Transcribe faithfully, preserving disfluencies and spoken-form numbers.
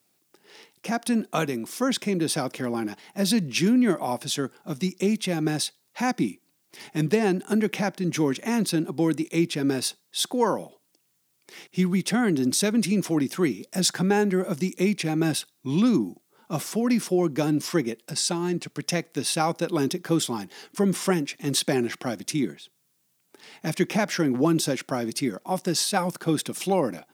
Captain Udding first came to South Carolina as a junior officer of the H M S Happy, and then under Captain George Anson aboard the H M S Squirrel. He returned in seventeen forty-three as commander of the H M S Loo, a forty-four gun frigate assigned to protect the South Atlantic coastline from French and Spanish privateers. After capturing one such privateer off the south coast of Florida,